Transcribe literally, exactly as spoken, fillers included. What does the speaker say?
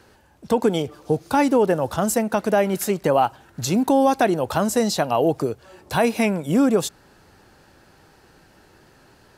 特に北海道での感染拡大については人口当たりの感染者が多く大変憂慮し